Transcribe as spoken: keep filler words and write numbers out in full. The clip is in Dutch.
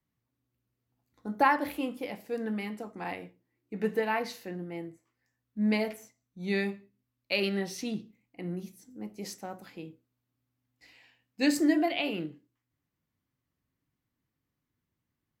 Want daar begint je fundament ook mee. Je bedrijfsfundament. Met je energie. En niet met je strategie. Dus nummer één.